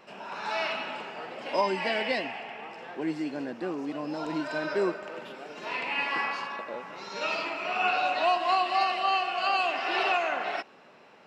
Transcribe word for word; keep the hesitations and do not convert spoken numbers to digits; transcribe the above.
Oh, he's there again. What is he gonna do? We don't know what he's gonna do.